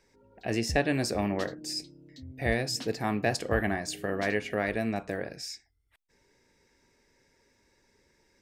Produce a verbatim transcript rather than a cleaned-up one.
As he said in his own words, Paris, the town best organized for a writer to write in that there is.